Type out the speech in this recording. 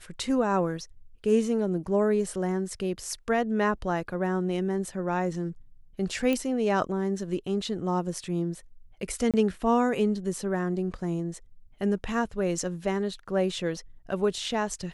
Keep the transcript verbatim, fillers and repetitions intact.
for two hours, gazing on the glorious landscape spread map-like around the immense horizon, and tracing the outlines of the ancient lava streams, extending far into the surrounding plains, and the pathways of vanished glaciers of which Shasta